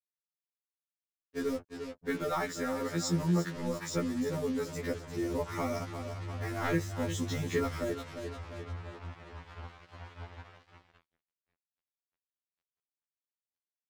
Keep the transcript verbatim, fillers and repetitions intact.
بالعكس يعني انا بحس ان هم كانوا احسن مننا، والناس دي كانت روحها يعني عارف مبسوطين كده في حياتهم.